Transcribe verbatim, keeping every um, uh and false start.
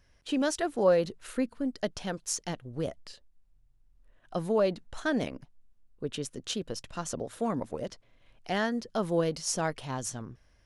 She must avoid frequent attempts at wit. Avoid punning, which is the cheapest possible form of wit, and avoid sarcasm.